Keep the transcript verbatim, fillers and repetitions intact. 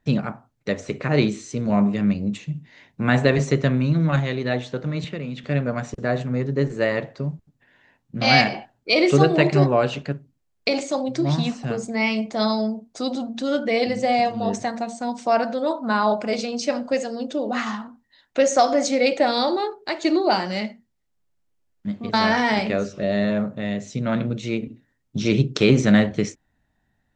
Sim, a- deve ser caríssimo, obviamente, mas deve ser também uma realidade totalmente diferente. Caramba, é uma cidade no meio do deserto, não É, é? eles Toda são muito, tecnológica. eles são muito ricos, Nossa, né? Então, tudo, tudo deles é muito uma dinheiro. ostentação fora do normal. Pra gente é uma coisa muito, uau. O pessoal da direita ama aquilo lá, né? Exato, porque é, Mas é- é sinônimo de, de riqueza, né?